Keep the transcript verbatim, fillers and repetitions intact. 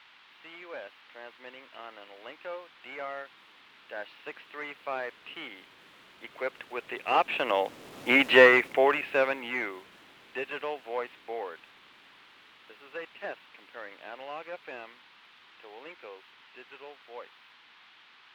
C U S transmitting on an Alinco D R six thirty-five T, equipped with the optional E J forty-seven U digital voice board. This is a test comparing analog F M to Alinco's digital voice.